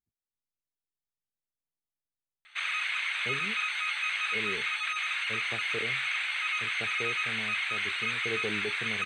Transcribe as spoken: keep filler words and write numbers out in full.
Oye, el, el café, el café, ¿cómo se define? Pero con leche normal.